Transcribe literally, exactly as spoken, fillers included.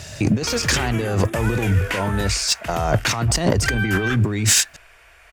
This is kind of a little bonus uh, content. It's going to be really brief.